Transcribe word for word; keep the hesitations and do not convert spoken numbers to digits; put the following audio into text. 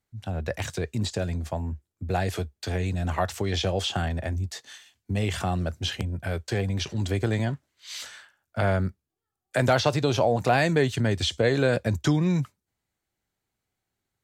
nou, de echte instelling van blijven trainen en hard voor jezelf zijn en niet meegaan met misschien uh, trainingsontwikkelingen. Um, en daar zat hij dus al een klein beetje mee te spelen. En toen